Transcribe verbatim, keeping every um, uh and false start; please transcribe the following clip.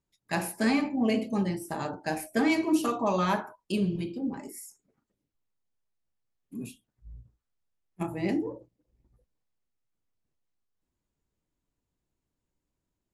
Castanha com leite condensado, castanha com chocolate e muito mais. Tá vendo?